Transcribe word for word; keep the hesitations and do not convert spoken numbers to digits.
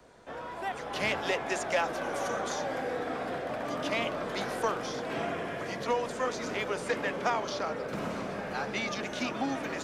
You can't let this guy throw first. He can't be first. When he throws first, he's able to set that power shot up. I need you to keep moving this